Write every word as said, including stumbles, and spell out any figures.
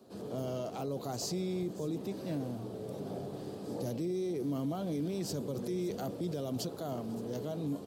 uh, alokasi politiknya. Jadi memang ini seperti api dalam sekam, ya kan.